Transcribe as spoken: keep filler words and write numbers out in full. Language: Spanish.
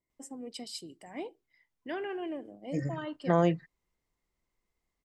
esa muchachita, ¿eh? No, no, no, no, no. Eso hay que ver. No, y